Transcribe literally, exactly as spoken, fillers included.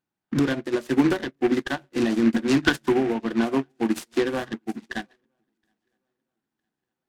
Durante la Segunda República, el ayuntamiento estuvo gobernado por Izquierda Republicana.